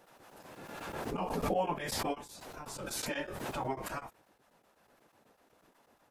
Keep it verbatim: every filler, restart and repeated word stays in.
Note that all of these codes have a scale to one half.